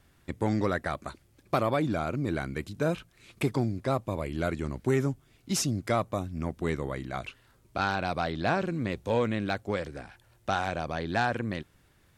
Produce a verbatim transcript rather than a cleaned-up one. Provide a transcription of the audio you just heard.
Me pongo la capa. Para bailar me la han de quitar, que con capa bailar yo no puedo, y sin capa no puedo bailar. Para bailar me ponen la cuerda, para bailar me...